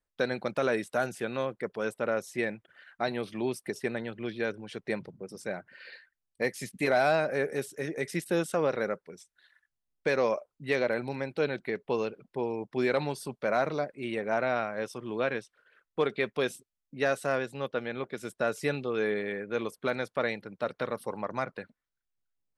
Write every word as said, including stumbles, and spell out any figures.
ten en cuenta la distancia, ¿no? Que puede estar a cien años luz, que cien años luz ya es mucho tiempo, pues, o sea, existirá, e- es- e- existe esa barrera, pues, pero llegará el momento en el que poder- pu- pudiéramos superarla y llegar a esos lugares, porque pues ya sabes, ¿no? También lo que se está haciendo de, de los planes para intentar terraformar Marte.